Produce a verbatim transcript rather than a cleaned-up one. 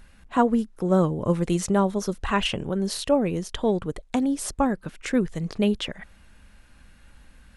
How we glow over these novels of passion when the story is told with any spark of truth and nature.